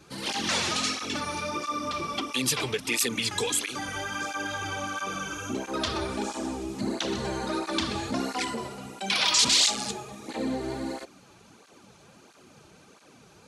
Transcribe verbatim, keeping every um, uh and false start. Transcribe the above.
¿Piensa convertirse en Bill Cosby?